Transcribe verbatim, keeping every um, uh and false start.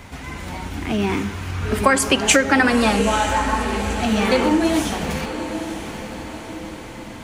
Ayan. Of course, picture ko naman yan. Ayan.